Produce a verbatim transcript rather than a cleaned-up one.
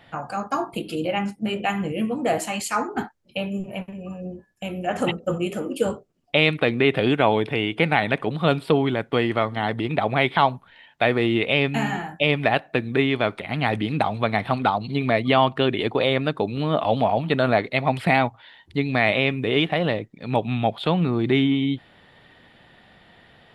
tàu cao tốc thì chị đang đang, đang nghĩ đến vấn đề say sóng nè. Em em em đã từng từng đi thử chưa? Em từng đi thử rồi, thì cái này nó cũng hên xui là tùy vào ngày biển động hay không. Tại vì em À, em đã từng đi vào cả ngày biển động và ngày không động, nhưng mà do cơ địa của em nó cũng ổn ổn cho nên là em không sao. Nhưng mà em để ý thấy là một một số người đi